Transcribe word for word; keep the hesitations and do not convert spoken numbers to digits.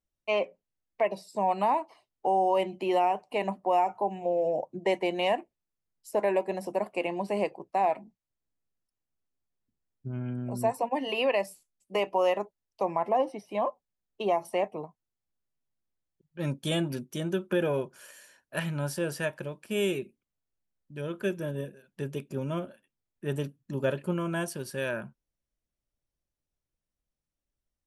eh, persona o entidad que nos pueda como detener sobre lo que nosotros queremos ejecutar. O Mm, sea, somos libres de poder tomar la decisión y hacerla. entiendo, entiendo, pero ay, no sé, o sea, creo que yo creo que desde, desde que uno, desde el lugar que uno nace, o sea,